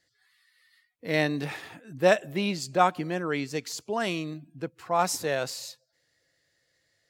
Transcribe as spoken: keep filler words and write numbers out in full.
And that these documentaries explain the process